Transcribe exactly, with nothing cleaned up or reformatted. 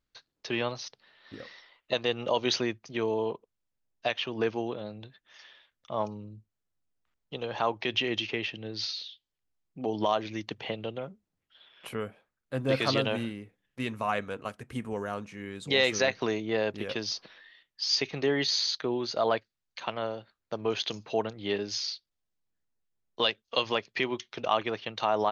to be honest. Yeah. And then obviously your actual level and um, you know, how good your education is will largely depend on it. True. And then Because, kind you of know, the the environment, like the people around you is yeah, also exactly. Yeah, yeah, because secondary schools are like kind of the most important years, like of like people could argue like your entire life.